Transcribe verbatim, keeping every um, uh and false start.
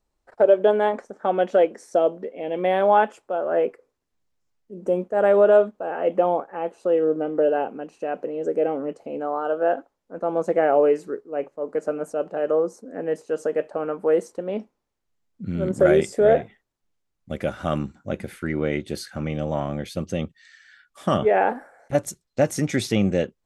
could have done that because of how much like subbed anime I watch, but like I think that I would have, but I don't actually remember that much Japanese. Like I don't retain a lot of it. It's almost like I always like focus on the subtitles, and it's just like a tone of voice to me. Mm, I'm so right, used to right. it. Like a hum, like a freeway just humming along or something. Huh. Yeah. That's that's interesting that